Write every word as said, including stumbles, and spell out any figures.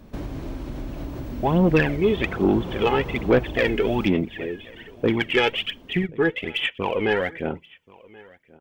While their musicals delighted West End audiences, they were judged too British for America.